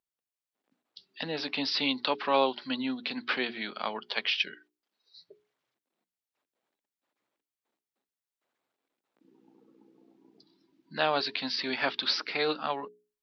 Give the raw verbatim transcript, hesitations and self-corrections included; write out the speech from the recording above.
And as you can see in top rollout menu, we can preview our texture. Now as you can see, we have to scale our